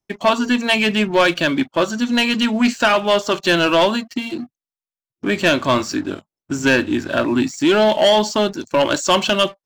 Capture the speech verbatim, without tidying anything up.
positive, negative, y can be positive, negative. Without loss of generality, we can consider z is at least zero. Also, from assumption of